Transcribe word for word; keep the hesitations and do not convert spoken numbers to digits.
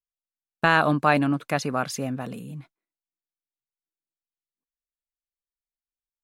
Pää on painunut käsivarsien väliin.